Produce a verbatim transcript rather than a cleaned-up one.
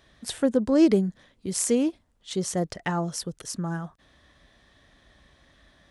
"It's for the bleeding, you see," she said to Alice with a smile.